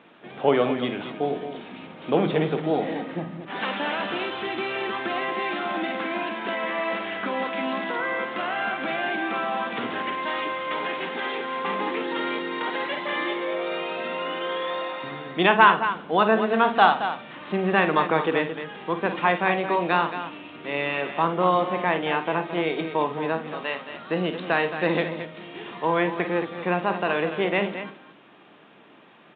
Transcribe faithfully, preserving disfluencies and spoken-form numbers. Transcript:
더 연기를 하고 너무 재밌었고皆さんお待たせしました。新時代の幕開けです。僕たちハイファイニコンが、えー、バンド世界に新しい一歩を踏み出すので、ぜひ期待して応援してくださったら嬉しいです。